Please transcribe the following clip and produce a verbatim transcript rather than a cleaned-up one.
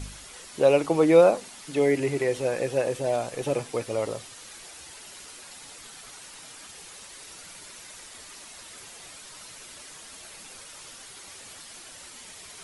De hablar como Yoda, yo elegiría esa, esa, esa, esa respuesta, la verdad.